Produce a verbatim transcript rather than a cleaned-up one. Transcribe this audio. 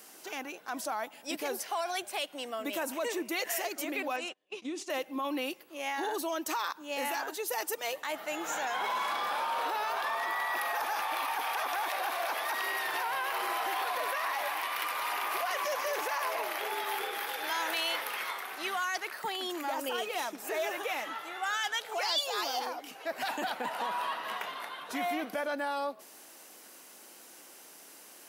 Tandy, I'm sorry. You because, can totally take me, Monique. Because what you did say to me was, be... you said, Monique, yeah. who's on top? Yeah. Is that what you said to me? I think so. What did you say? Monique, you are the queen, Monique. Yes, I am. Say it again. You are the queen. Yes, I am. Do you feel better now?